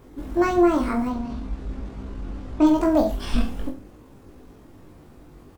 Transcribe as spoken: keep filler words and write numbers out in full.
ไม่ไม่ค่ะไม่ไม่ไม่ไม่ต้องเบรก